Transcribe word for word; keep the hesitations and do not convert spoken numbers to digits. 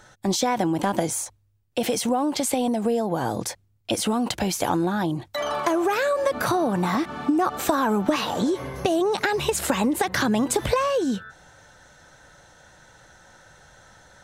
and share them with others. If it's wrong to say in the real world, it's wrong to post it online. Around the corner, not far away, Bing and his friends are coming to play.